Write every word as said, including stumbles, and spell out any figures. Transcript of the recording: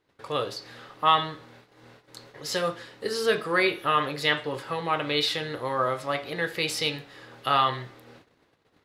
close. Um, so this is a great um, example of home automation, or of like interfacing um,